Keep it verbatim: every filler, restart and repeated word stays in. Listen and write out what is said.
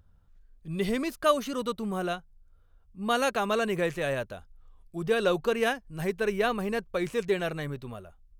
नेहमीच का उशीर होतो तुम्हाला? मला कामाला निघायचे आहे आता! उद्या लवकर या नाहीतर या महिन्यात पैसेच देणार नाही मी तुम्हाला.